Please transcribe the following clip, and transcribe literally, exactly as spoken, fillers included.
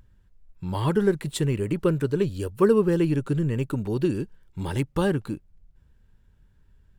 Modular கிச்சனை ready பண்றதுல எவ்வளவு வேலை இருக்குன்னு நினைக்கும் போது மலைப்பா இருக்கு.